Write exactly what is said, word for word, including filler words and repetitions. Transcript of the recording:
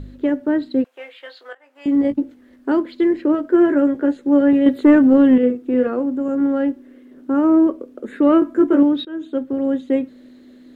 Pasiekia smargiai, aukštinšuo rankas loja, cebulį raudonuoj, o šuo kaprūsas suprūsė.